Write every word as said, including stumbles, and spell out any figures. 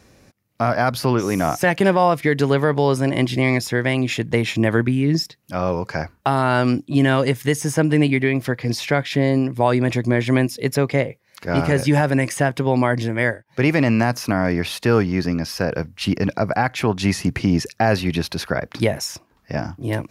Uh, absolutely not. Second of all, if your deliverable is in engineering or surveying, you should they should never be used. Oh, okay. Um, you know, if this is something that you're doing for construction, volumetric measurements, it's okay. Got because it. You have an acceptable margin of error. But even in that scenario, you're still using a set of G of actual G C Ps as you just described. Yes. Yeah. Yeah.